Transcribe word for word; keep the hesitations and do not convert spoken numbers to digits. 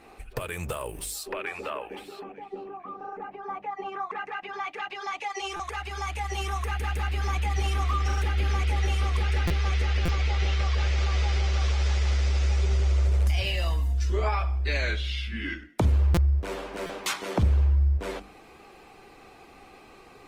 Parendaus. Parendaus. Ayo, drop that shit.